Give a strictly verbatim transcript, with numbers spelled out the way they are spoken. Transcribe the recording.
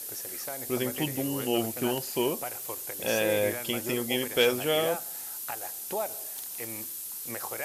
Por exemplo, o Doom novo que lançou, é, quem tem o Game Pass já